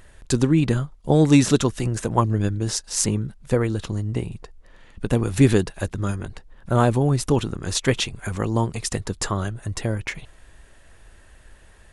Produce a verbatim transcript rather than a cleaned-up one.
To the reader, all these little things that one remembers seem very little indeed, but they were vivid at the moment, and I have always thought of them as stretching over a long extent of time and territory.